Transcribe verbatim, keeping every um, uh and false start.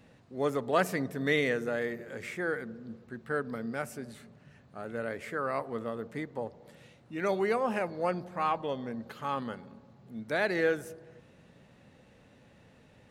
was a blessing to me as I share, prepared my message uh, that I share out with other people. You know, we all have one problem in common, and that is